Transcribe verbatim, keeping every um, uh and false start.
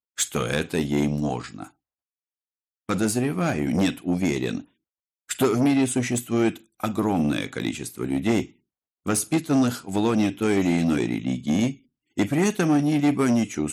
что это ей можно. Подозреваю, нет, уверен, что в мире существует огромное количество людей, воспитанных в лоне той или иной религии, и при этом они либо не чувствуют,